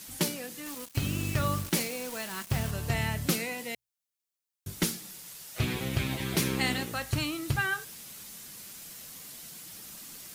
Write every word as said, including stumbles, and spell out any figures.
Change my